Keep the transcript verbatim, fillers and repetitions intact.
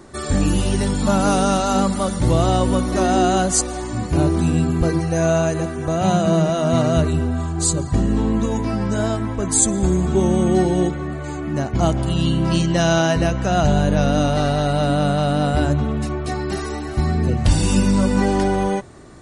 Kailan pa magwawakas ang aking paglalakbay sa bundok ng pagsubok na aking nilalakaran? Kalinga mo